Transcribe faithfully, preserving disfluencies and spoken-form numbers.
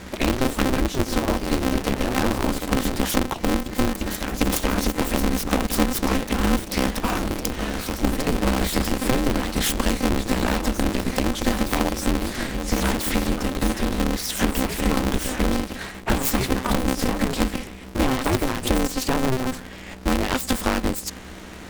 Ende von Menschen zu erleben, mit dem er daraus politischen Grund im Stasi-Gefängnis Kauzenswald inhaftiert war. Und wir überraschende Filme nach dem Sprechen mit der Leiterin der Gedenkstätte draußen. Sie hat viele der Interviews für die Film geführt. Er hat sich mit Augen sehr geliebt. Ja, danke, hat sich daran. Meine erste Frage ist,